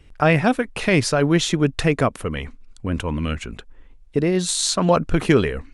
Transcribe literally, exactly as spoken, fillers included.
"I have a case I wish you would take up for me," went on the merchant. "It is somewhat peculiar.